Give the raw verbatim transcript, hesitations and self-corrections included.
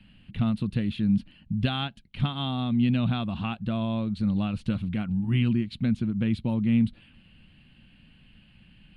consultations dot com. You know how the hot dogs and a lot of stuff have gotten really expensive at baseball games.